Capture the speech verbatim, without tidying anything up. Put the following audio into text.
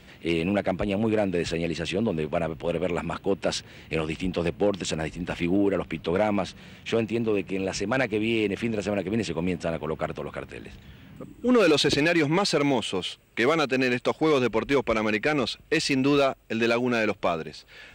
en una campaña muy grande de señalización donde van a poder ver las mascotas en los distintos deportes, en las distintas figuras, los pictogramas. Yo entiendo de que en la semana que viene, fin de la semana que viene, se comienzan a colocar todos los carteles. Uno de los escenarios más hermosos que van a tener estos Juegos Deportivos Panamericanos es sin duda el de Laguna de los Padres.